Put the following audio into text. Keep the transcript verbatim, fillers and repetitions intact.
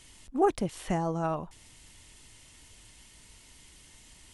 What a fellow!